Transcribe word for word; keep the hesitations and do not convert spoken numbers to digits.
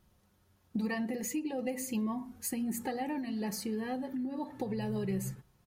Durante el siglo décimo se instalaron en la ciudad nuevos pobladores.